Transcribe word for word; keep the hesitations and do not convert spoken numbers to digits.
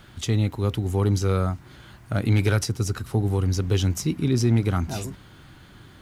Учение, когато говорим за а, имиграцията, за какво говорим? За бежанци или за имигранти? Аз...